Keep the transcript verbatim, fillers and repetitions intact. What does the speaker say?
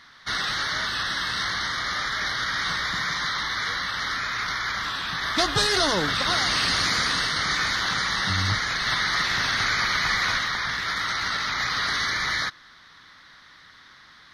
The Beatles!